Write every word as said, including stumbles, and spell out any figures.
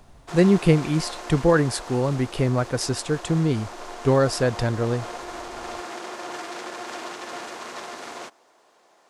Then you came east to boarding school and became like a sister to me, Dora said tenderly.